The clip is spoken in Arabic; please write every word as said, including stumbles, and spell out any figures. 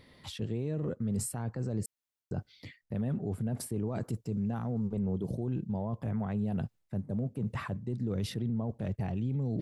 غير من الساعة كذا للساعة كذا، تمام، وفي نفس الوقت تمنعه من دخول مواقع معينة. فأنت ممكن تحدد له عشرين موقع تعليمي